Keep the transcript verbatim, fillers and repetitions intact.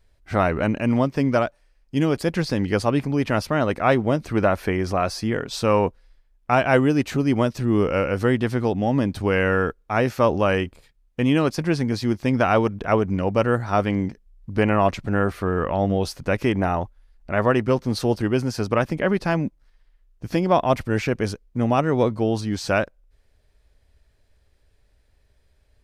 Right. And and one thing that, I, you know, it's interesting because I'll be completely transparent. Like I went through that phase last year. So I, I really, truly went through a, a very difficult moment where I felt like, and you know, it's interesting because you would think that I would, I would know better having been an entrepreneur for almost a decade now. And I've already built and sold three businesses. But I think every time, the thing about entrepreneurship is no matter what goals you set,